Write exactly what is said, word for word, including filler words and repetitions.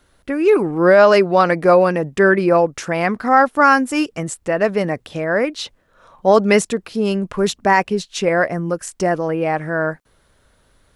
Do you really want to go in a dirty old tram car, Phronsie, instead of in a carriage? Old Mister King pushed back his chair and looked steadily at her.